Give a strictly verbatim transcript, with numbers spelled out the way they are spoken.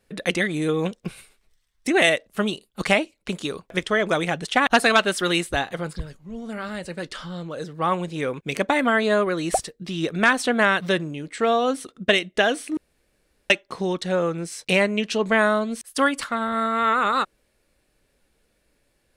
I dare you. Do it for me, okay? Thank you. Victoria, I'm glad we had this chat. Let's talk about this release that everyone's gonna like roll their eyes. I feel like, Tom, what is wrong with you? Makeup by Mario released the Master Matte, the neutrals, but it does like cool tones and neutral browns. Story time.